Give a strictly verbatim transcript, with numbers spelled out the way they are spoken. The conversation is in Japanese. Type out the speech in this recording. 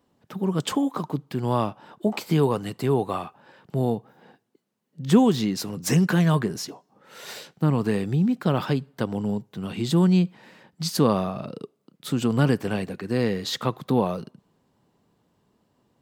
ところが聴覚っていうのは起きてようが寝てようがもう常時その全開なわけですよ。なので耳から入ったものっていうのは非常に実は通常慣れてないだけで視覚とは